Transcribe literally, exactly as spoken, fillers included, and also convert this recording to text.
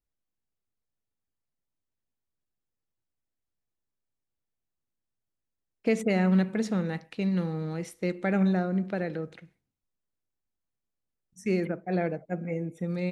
Que sea una persona que no esté para un lado ni para el otro. Sí, esa palabra también se me,